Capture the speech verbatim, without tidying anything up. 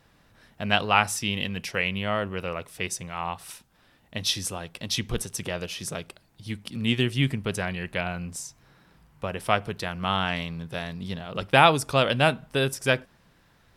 And that last scene in the train yard where they're like facing off, and she's like, and she puts it together. She's like, you, neither of you can put down your guns, but if I put down mine, then, you know, like that was clever. And that that's exactly,